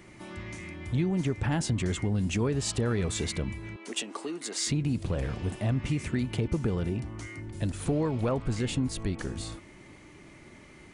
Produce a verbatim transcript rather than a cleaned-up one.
You and your passengers will enjoy the stereo system, which includes a C D player with M P three capability and four well-positioned speakers.